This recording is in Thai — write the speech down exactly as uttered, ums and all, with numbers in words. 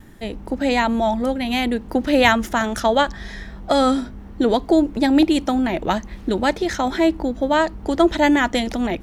กูพยายามมองโลกในแง่ดีกูพยายามฟังเขาว่าเออหรือว่ากูยังไม่ดีตรงไหนวะหรือว่าที่เขาให้กูเพราะว่ากูต้องพัฒนาตัวเองตรงไหน